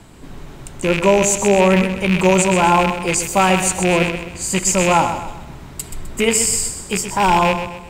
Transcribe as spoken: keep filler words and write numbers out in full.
Their goals scored and goals allowed is five scored, six allowed. This is how